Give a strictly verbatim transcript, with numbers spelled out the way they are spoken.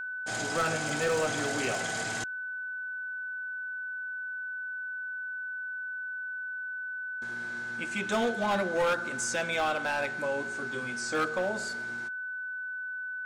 You run in the middle of your wheel. If you don't want to work in semi-automatic mode for doing circles,